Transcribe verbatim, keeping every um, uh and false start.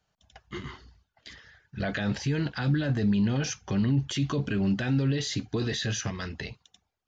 La canción habla de Minogue con un chico preguntándole si puede ser su amante.